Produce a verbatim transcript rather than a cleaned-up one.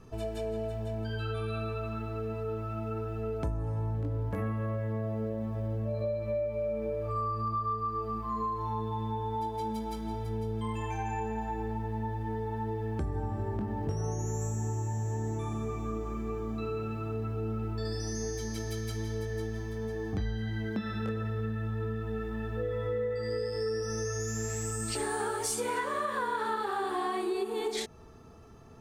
下一